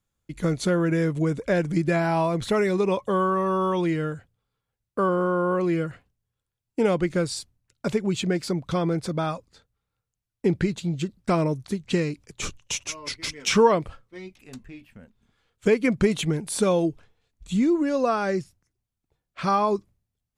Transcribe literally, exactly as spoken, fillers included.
conservative with Ed Vidal. I'm starting a little earlier, earlier, you know, because I think we should make some comments about impeaching J- Donald J. Tr- tr- oh, tr- Trump. Fake impeachment. Fake impeachment. So do you realize how